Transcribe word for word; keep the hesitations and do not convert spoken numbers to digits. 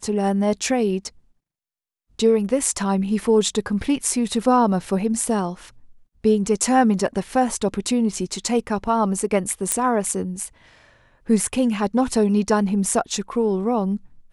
to learn their trade. During this time he forged a complete suit of armor for himself, being determined at the first opportunity to take up arms against the Saracens, whose king had not only done him such a cruel wrong,